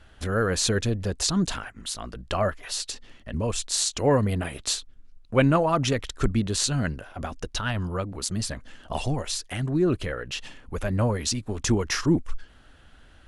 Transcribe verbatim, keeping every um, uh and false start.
Durer asserted that sometimes on the darkest and most stormy nights, when no object could be discerned about the time Rugg was missing, a horse and wheel carriage with a noise equal to a troop